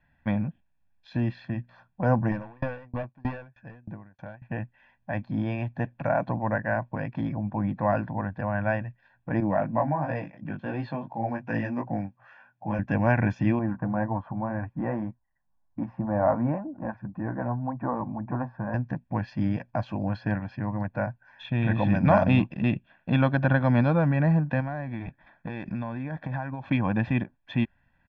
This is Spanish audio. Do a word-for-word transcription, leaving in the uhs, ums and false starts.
Menos. Sí, sí. Bueno, pero yo no voy a ver cuánto llega el excedente, porque sabes que aquí en este trato por acá puede que llegue un poquito alto por el tema del aire. Pero igual, vamos a ver. Yo te aviso cómo me está yendo con, con el tema de residuos y el tema de consumo de energía. Y, y si me va bien, en el sentido de que no es mucho, mucho el excedente, pues sí asumo ese recibo que me está Sí, sí. No, y, recomendando. y, y lo que te recomiendo también es el tema de que eh, no digas que es algo fijo. Es decir, si